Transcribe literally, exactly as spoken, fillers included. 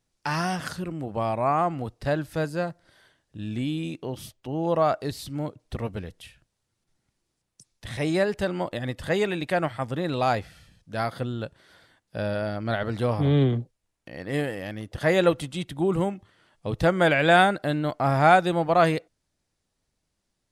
آخر مباراة متلفزة لأسطورة اسمه تريبل اتش. تخيلت المو... يعني تخيل اللي كانوا حاضرين لايف داخل آه ملعب الجوهر. مم. يعني يعني تخيل لو تجي تقولهم أو تم الإعلان إنه هذه مباراة